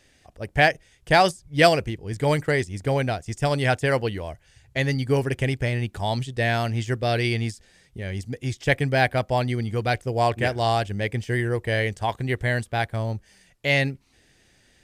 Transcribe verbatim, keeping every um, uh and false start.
Like Pat, Cal's yelling at people. He's going crazy. He's going nuts. He's telling you how terrible you are. And then you go over to Kenny Payne and he calms you down. He's your buddy and he's, you know, he's he's checking back up on you when you go back to the Wildcat yeah. Lodge and making sure you're okay and talking to your parents back home. And